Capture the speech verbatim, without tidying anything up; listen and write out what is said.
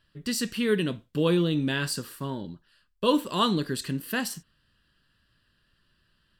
disappeared in a boiling mass of foam. Both onlookers confessed